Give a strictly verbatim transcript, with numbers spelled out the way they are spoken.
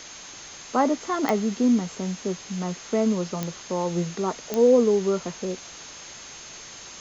By the time I regained my senses, my friend was on the floor with blood all over her head.